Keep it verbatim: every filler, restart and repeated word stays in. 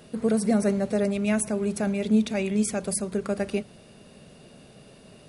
Typu rozwiązań na terenie miasta, ulica Miernicza i Lisa to są tylko takie